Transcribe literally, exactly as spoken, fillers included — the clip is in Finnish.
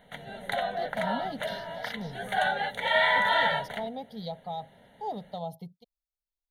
Eiköhän mekin kiinnosta. Voitaisiin kai mekin jakaa toivottavasti